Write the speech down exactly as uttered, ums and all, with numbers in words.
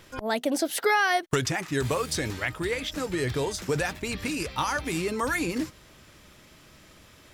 Like and subscribe. Protect your boats and recreational vehicles with F B P R V and Marine.